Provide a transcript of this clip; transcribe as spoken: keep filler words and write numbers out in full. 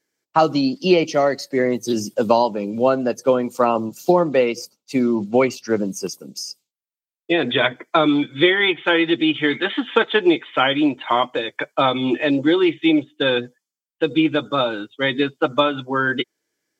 how the E H R experience is evolving, one that's going from form-based to voice-driven systems. Yeah, Jack, I'm very excited to be here. This is such an exciting topic um, and really seems to, to be the buzz, right? It's the buzzword